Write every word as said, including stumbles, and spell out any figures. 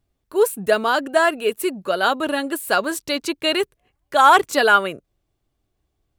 کس دیماغدار ییٚژھِ گلابہٕ رنگہٕ سبز ٹیچہِ کٔرتھ کار چلاوٕنۍ؟